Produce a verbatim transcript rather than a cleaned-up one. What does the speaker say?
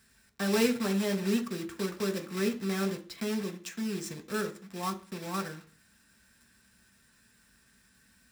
I waved my hand weakly toward where the great mound of tangled trees and earth blocked the water.